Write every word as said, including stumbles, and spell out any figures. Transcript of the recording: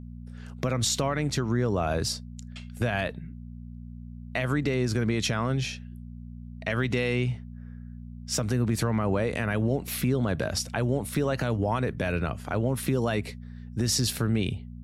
But I'm starting to realize that every day is going to be a challenge. Every day, something will be thrown my way, and I won't feel my best. I won't feel like I want it bad enough. I won't feel like this is for me.